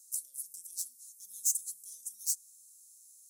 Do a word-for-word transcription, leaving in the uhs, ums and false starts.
geloof ik. Dit is hem. We hebben een stukje beeld. Dan is